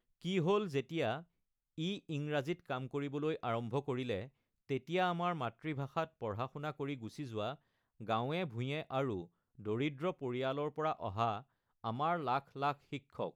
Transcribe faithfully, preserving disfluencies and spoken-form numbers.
কি হ'ল যেতিয়া ই ইংৰাজীত কাম কৰিবলৈ আৰম্ভ কৰিলে তেতিয়া আমাৰ মাতৃভাষাত পঢ়া-শুনা কৰি গুচি যোৱা গাঁৱে-ভূঞে আৰু দৰিদ্ৰ পৰিয়ালৰ পৰা অহা আমাৰ লাখ লাখ শিক্ষক